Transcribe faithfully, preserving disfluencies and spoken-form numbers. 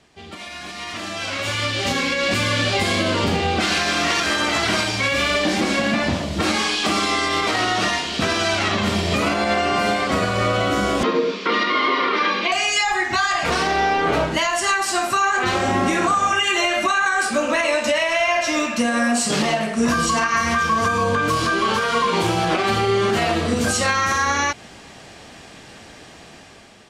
So let a good time roll. Let a good time.